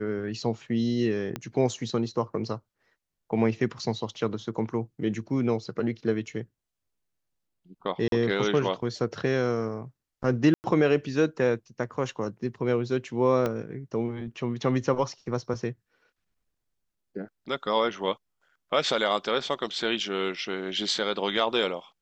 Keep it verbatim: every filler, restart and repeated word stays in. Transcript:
euh, il s'enfuit. Et du coup, on suit son histoire comme ça. Comment il fait pour s'en sortir de ce complot. Mais du coup, non, c'est pas lui qui l'avait tué. D'accord. Et Ok, ouais, franchement, je j'ai vois. trouvé ça très. euh, enfin, dès le premier épisode, t'as- t'accroches, quoi. Dès le premier épisode, tu vois, euh, t'as envie- tu as envie, tu as envie de savoir ce qui va se passer. Ok. D'accord, ouais, je vois. Ouais, ça a l'air intéressant comme série. Je, je- j'essaierai de regarder alors.